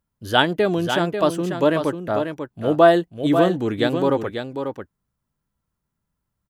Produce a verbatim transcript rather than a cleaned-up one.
जाणट्या मनशांक पासून बरें पडटा, मोबायल इव्हन भुरग्यांक बरो पडटा.